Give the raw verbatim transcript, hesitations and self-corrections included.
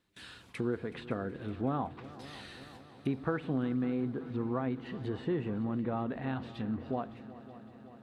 terrific start as well. He personally made the right decision when God asked him what